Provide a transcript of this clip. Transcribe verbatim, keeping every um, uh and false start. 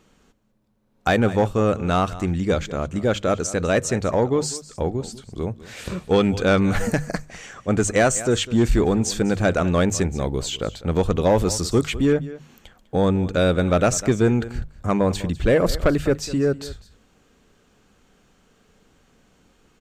Eine Woche nach dem Ligastart. Ligastart ist der dreizehnte August, August, so. Und, ähm, und das erste Spiel für uns findet halt am neunzehnten August statt. Eine Woche drauf ist das Rückspiel. Und äh, wenn wir das gewinnen, haben wir uns für die Playoffs qualifiziert.